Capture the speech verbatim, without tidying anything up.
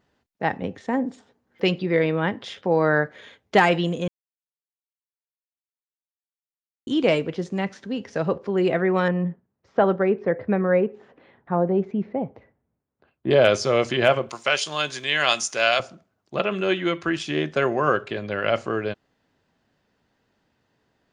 That makes sense. Thank you very much for diving in E-Day, which is next week. So hopefully everyone celebrates or commemorates how they see fit. Yeah, so if you have a professional engineer on staff, let them know you appreciate their work and their effort and